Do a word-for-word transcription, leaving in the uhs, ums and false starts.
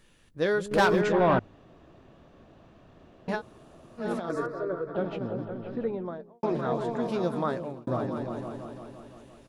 There's Captain Trelawney. I'm a son of a Dutchman, sitting in my own house, drinking of my own wine.